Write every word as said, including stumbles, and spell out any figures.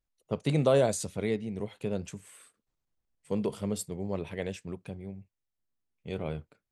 طب تيجي نضيع السفرية دي، نروح كده نشوف فندق خمس نجوم ولا حاجة، نعيش ملوك كام يوم؟ ايه رأيك؟